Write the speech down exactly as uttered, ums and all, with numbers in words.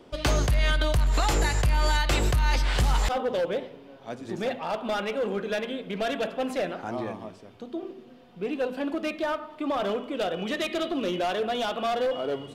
आप बताओ बे, तुम्हें आग मारने की और रोटी लाने की बीमारी बचपन से है ना? हाँ जी हाँ सर। तो तुम मेरी गर्लफ्रेंड को देख के आप क्यों मार रहे हो, क्यों ला रहे हो? मुझे देख के तो तुम नहीं ला रहे हो, ना ही आग मार रहे हो। अरे